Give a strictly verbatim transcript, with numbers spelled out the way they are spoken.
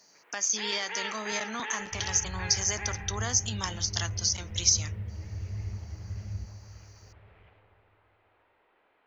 Pasividad del gobierno ante las denuncias de torturas y malos tratos en prisión.